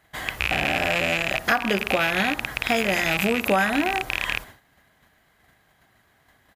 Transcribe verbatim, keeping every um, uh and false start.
uh, áp lực quá hay là vui quá.